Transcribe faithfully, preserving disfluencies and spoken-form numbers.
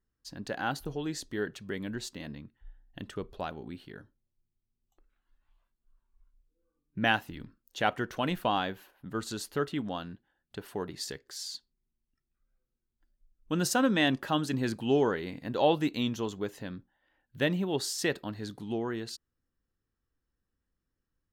and to ask the Holy Spirit to bring understanding and to apply what we hear. Matthew chapter twenty-five, verses thirty-one to forty-six. When the Son of Man comes in his glory and all the angels with him, then he will sit on his glorious